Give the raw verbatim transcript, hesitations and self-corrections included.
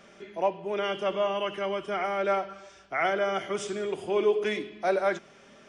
ربنا تبارك وتعالى على حسن الخلق الأجر.